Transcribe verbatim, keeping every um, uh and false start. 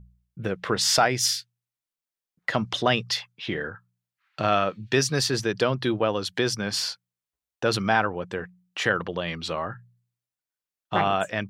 the precise complaint here. Uh, businesses that don't do well as business, doesn't matter what their charitable aims are. Right. Uh, and